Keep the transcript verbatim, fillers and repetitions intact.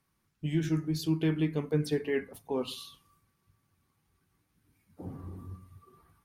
You should be suitably compensated, of course.